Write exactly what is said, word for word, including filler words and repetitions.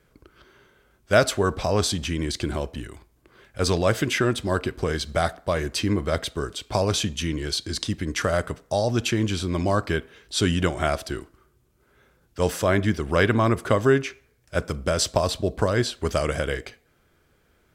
That's where Policy Genius can help you. As a life insurance marketplace backed by a team of experts, Policy Genius is keeping track of all the changes in the market so you don't have to. They'll find you the right amount of coverage at the best possible price without a headache.